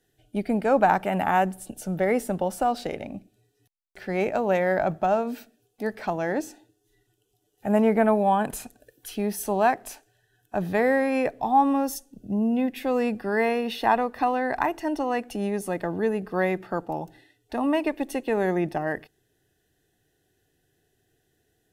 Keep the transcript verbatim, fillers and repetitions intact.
you can go back and add some very simple cell shading. Create a layer above your colors, and then you're going to want to select a very almost neutrally gray shadow color. I tend to like to use like a really gray purple. Don't make it particularly dark.